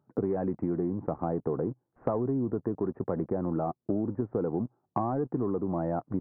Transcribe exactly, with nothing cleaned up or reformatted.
റിയാലിറ്റിയുടെയും സഹായത്തോടെ സൗരയൂഥത്തെക്കുറിച്ച് പഠിക്കാനുള്ള ഊർജ്ജസ്വലവും ആഴത്തിലുള്ളതുമായ